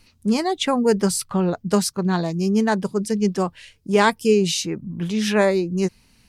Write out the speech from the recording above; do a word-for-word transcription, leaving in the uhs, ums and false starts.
nie na ciągłe dosko- doskonalenie, nie na dochodzenie do jakiejś bliżej nie